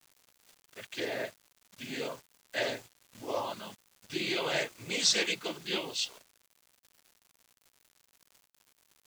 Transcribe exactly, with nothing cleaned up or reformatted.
perché Dio è buono, Dio è misericordioso.